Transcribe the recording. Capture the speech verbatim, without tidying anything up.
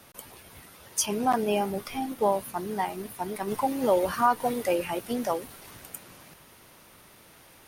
請問你有無聽過粉嶺粉錦公路蝦公地喺邊度